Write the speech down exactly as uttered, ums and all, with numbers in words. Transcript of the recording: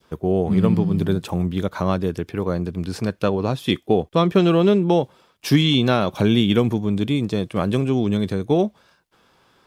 되고 음. 이런 부분들에서 정비가 강화돼야 될 필요가 있는데 좀 느슨했다고도 할 수 있고 또 한편으로는 뭐 주의나 관리 이런 부분들이 이제 좀 안정적으로 운영이 되고